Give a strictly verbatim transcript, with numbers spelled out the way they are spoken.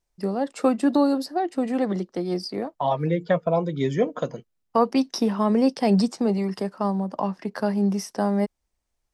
diyorlar. Çocuğu doğuyor bu sefer çocuğuyla birlikte geziyor. Hamileyken falan da geziyor mu kadın? Tabii ki hamileyken gitmediği ülke kalmadı. Afrika, Hindistan ve